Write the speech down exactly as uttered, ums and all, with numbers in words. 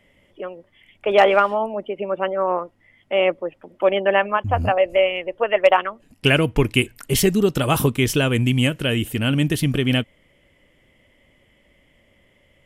que ya llevamos muchísimos años eh, pues poniéndola en marcha a través de después del verano. Claro, porque ese duro trabajo que es la vendimia tradicionalmente siempre viene a